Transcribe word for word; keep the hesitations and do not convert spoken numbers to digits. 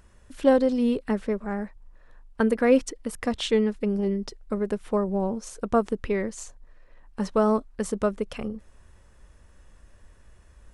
Fleur-de-lis everywhere, and the great escutcheon of England over the four walls, above the piers, as well as above the king.